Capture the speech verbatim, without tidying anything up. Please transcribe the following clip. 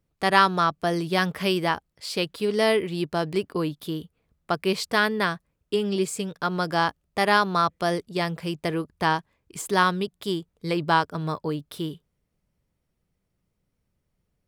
ꯇꯔꯥꯃꯥꯄꯜ ꯌꯥꯡꯈꯩꯗ secular republic ꯑꯣꯏꯈꯤ, ꯄꯥꯀꯤꯁꯇꯥꯟꯅ ꯏꯪ ꯂꯤꯁꯤꯡ ꯑꯃꯒ ꯇꯔꯥꯃꯥꯄꯜ ꯌꯥꯡꯈꯩꯇꯔꯨꯛꯇ ꯏꯁꯂꯥꯃꯤꯛꯀꯤ ꯂꯩꯕꯥꯛ ꯑꯃ ꯑꯣꯏꯈꯤ꯫